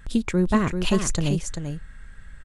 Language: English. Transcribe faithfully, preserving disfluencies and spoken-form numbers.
He drew back, he drew hastily. back hastily.